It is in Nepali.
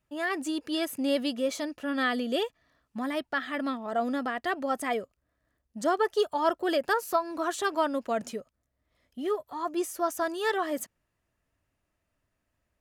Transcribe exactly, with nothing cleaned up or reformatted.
नयाँ जिपिएस नेभिगेसन प्रणालीले मलाई पाहाडमा हराउनबाट बचायो जबकि अर्कोले त सङ्घर्ष गर्नुपर्थ्यो। यो अविश्वसनीय रहेछ!